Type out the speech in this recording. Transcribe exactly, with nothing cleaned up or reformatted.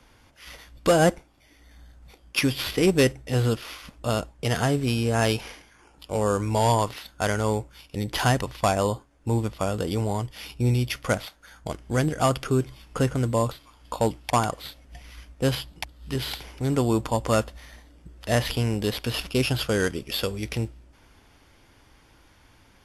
But to save it as a uh, in I V E I or MOV, I don't know, any type of file, movie file that you want, you need to press on render output, click on the box called files. This this window will pop up asking the specifications for your video, so you can